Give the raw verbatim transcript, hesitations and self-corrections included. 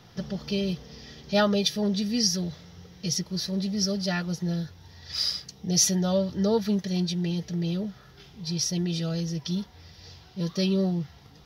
porque realmente foi um divisor. Esse curso foi um divisor de águas na, nesse novo, novo empreendimento meu de semijoias aqui. Eu tenho